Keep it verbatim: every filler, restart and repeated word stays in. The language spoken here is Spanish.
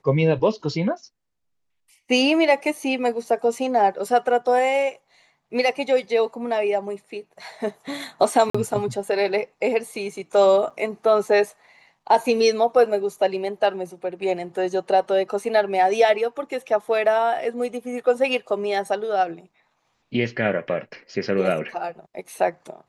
comida. ¿Vos cocinas? Sí, mira que sí, me gusta cocinar. O sea, trato de... Mira que yo llevo como una vida muy fit. O sea, me gusta mucho hacer el e- ejercicio y todo. Entonces, asimismo, pues me gusta alimentarme súper bien. Entonces yo trato de cocinarme a diario porque es que afuera es muy difícil conseguir comida saludable. Y es caro aparte, si es Y es saludable. caro, exacto.